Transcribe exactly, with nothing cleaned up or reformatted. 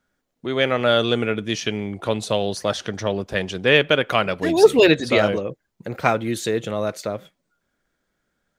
We went on a limited edition console slash controller tangent there, but it kind of... It was related to so... Diablo and cloud usage and all that stuff.